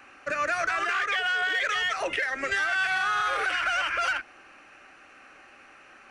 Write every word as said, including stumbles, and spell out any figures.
No, no, no, no, no. no. Okay, I'm gonna. No.